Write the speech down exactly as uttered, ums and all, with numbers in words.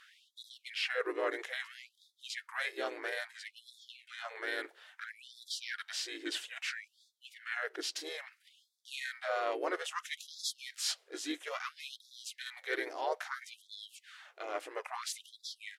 he shared regarding Kaylee. He's a great young man. He's a really young man. I'm really excited to see his future with America's team. And uh, one of his rookie classmates, Ezekiel Elliott, he's been getting all kinds of love uh, from across the country.